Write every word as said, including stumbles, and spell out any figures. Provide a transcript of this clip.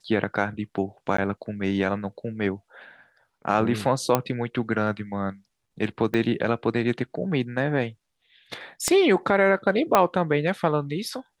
que era carne de porco pra ela comer e ela não comeu. Ali foi Hum. uma sorte muito grande, mano. Ele poderia, ela poderia ter comido, né, velho? Sim, o cara era canibal também, né? Falando nisso.